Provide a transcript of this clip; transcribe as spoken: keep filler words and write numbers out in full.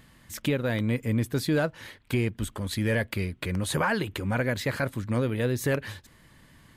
izquierda en, en esta ciudad que pues considera que, que no se vale, que Omar García Harfuch no debería de ser